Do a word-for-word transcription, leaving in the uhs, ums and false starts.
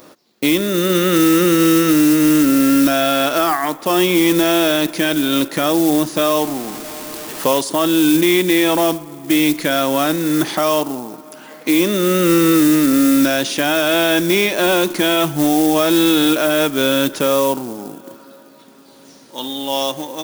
إنا أعطيناك الكوثر فصل لربك وانحر إن شانئك هو الأبتر. الله